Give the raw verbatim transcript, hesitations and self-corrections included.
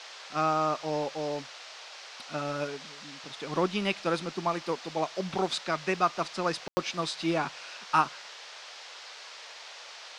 o, o, proste o rodine, ktoré sme tu mali, to, to bola obrovská debata v celej spoločnosti a, a